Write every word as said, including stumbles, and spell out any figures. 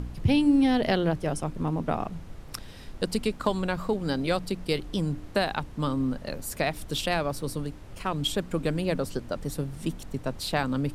pengar eller att göra saker man mår bra av? Jag tycker kombinationen. Jag tycker inte att man ska eftersträva så som vi kanske programmerade oss lite, att det är så viktigt att tjäna mycket